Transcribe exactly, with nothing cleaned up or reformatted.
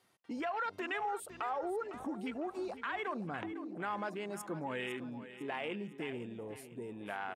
Y ahora tenemos a un Huggy Wuggy Iron Man. No, más bien es como el, la élite de los de la